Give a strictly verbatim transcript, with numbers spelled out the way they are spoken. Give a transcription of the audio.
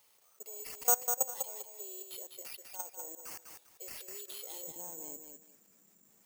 The historical heritage of this province is rich and varied.